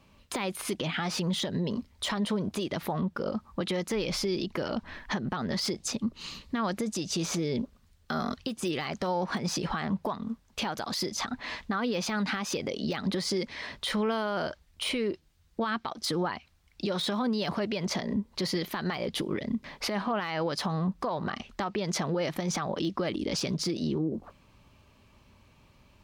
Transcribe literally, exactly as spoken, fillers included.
再次给他新生命，穿出你自己的风格，我觉得这也是一个很棒的事情。那我自己其实呃一直以来都很喜欢逛跳蚤市场，然后也像他写的一样，就是除了去挖宝之外，有时候你也会变成就是贩卖的主人。所以后来我从购买到变成我也分享我衣柜里的闲置衣物。